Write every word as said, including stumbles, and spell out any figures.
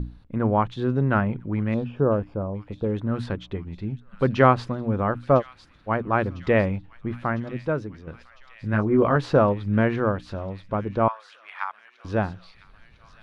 In the watches of the night, we may assure ourselves that there is no such dignity, but jostling with our fellows in the white light of day, we find that it does exist, and that we ourselves measure ourselves by the dollars we happen to possess.